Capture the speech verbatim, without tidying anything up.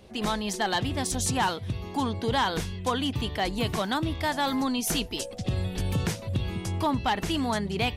Testimonis de la vida social, cultural, política i econòmica del municipi. Compartim-ho en directe